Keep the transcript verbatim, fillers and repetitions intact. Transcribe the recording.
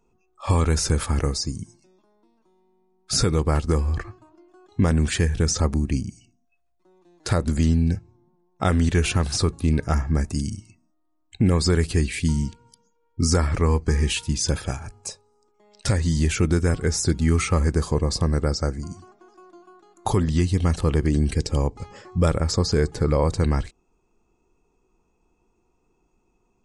حارس فرازی. صدا بردار منوشهر صبوری. تدوین امیر شمس الدین احمدی. ناظر کیفی زهرا بهشتی صفت. تهیه شده در استودیو شاهد خراسان رضوی. کلیه مطالب این کتاب بر اساس اطلاعات مرکزی